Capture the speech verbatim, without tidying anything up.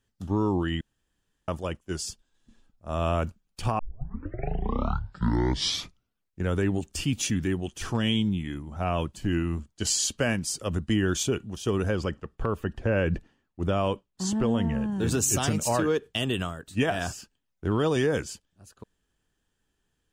brewery have like this uh, top. Yes. You know, they will teach you, they will train you how to dispense of a beer so, so it has like the perfect head without spilling it. There's a science to it and an art. Yes, yeah. There really is. That's cool.